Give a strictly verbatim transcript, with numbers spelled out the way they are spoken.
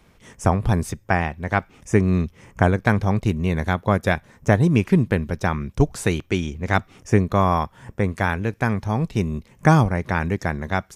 สองพันสิบแปดนะครับซึ่งการเลือกตั้งท้องถิ่นเนี่ยนะครับก็จะจัดให้มีขึ้นเป็นประจำทุกสี่ปีนะครับซึ่งก็เป็นการเลือกตั้งท้องถิ่นเก้ารายการด้วยกันนะครับ